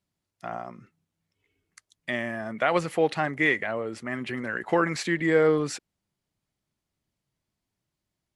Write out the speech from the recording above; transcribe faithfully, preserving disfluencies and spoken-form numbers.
Um, and that was a full-time gig. I was managing their recording studios.